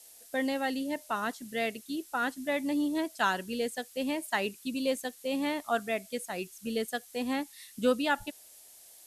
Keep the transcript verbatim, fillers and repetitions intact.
पड़ने वाली है पाँच ब्रेड की। पाँच ब्रेड नहीं है, चार भी ले सकते हैं, साइड की भी ले सकते हैं और ब्रेड के साइड्स भी ले सकते हैं, जो भी आपके